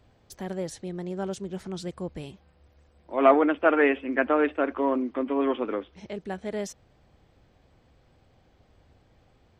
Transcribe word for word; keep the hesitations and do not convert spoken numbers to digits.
Buenas tardes, bienvenido a los micrófonos de COPE. Hola, buenas tardes, encantado de estar con, con todos vosotros. El placer es